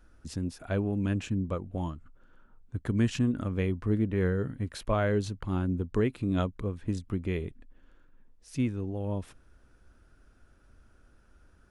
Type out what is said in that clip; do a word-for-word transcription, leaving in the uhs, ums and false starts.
Since I will mention but one. The commission of a brigadier expires upon the breaking up of his brigade. See the law of